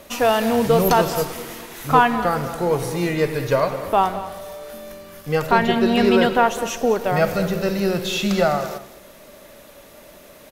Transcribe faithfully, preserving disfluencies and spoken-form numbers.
që nudosat kanë kanë kohë zirje të gjatë. Po. Mjafton që të lidhet një minutash të shkurtër. Mjafton që të lidhet shija